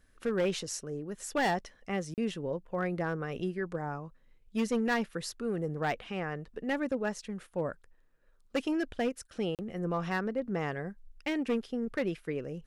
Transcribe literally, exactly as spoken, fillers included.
voraciously, with sweat, as usual, pouring down my eager brow, using knife or spoon in the right hand, but never the Western fork, licking the plates clean in the Mohammedan manner, and drinking pretty freely.